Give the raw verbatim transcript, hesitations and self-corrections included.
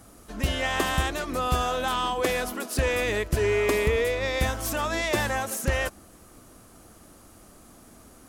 The animal always protected, so the innocent